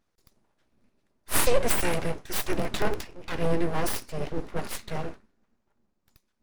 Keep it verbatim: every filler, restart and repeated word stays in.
She decided to study accounting at a university in Boston.